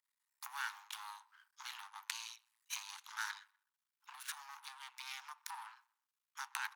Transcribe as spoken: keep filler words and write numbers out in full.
twak jo me lubogi i yek man. Ocungo i wi pye mapol mapat.